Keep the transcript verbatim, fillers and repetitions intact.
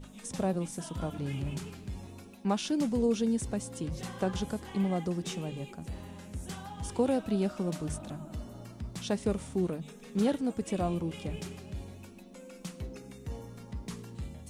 справился с управлением. Машину было уже не спасти, так же, как и молодого человека. Скорая приехала быстро. Шофер фуры нервно потирал руки.